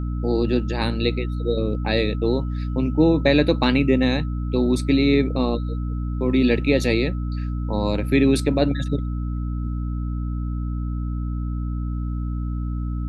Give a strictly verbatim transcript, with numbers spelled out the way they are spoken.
वो जो धान लेके सब आए तो उनको पहले तो पानी देना है। तो उसके लिए अ, थोड़ी लड़कियां चाहिए। और फिर उसके बाद मैं सोच